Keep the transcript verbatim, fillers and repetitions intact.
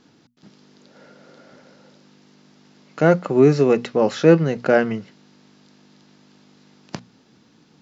как вызвать волшебный камень